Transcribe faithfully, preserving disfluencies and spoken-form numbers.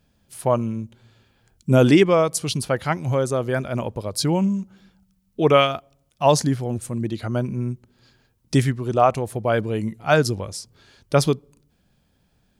von einer Leber zwischen zwei Krankenhäuser während einer Operation oder Auslieferung von Medikamenten, Defibrillator vorbeibringen, all sowas. Das wird